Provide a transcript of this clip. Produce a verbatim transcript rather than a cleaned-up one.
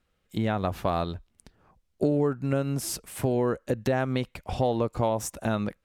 i alla fall Ordnance for Adamic Holocaust and